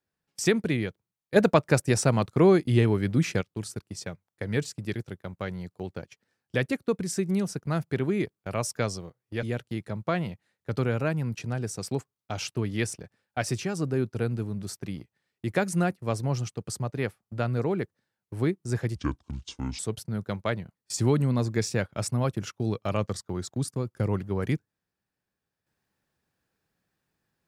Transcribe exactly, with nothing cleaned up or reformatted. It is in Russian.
Всем привет! Это подкаст «Я сам открою», и я его ведущий Артур Саркисян, коммерческий директор компании CallTouch. Для тех, кто присоединился к нам впервые, рассказываю. Я яркие компании, которые ранее начинали со слов «а что если?», а сейчас задают тренды в индустрии. И как знать, возможно, что, посмотрев данный ролик, вы захотите открыть свою собственную компанию. Сегодня у нас в гостях основатель школы ораторского искусства «Король говорит».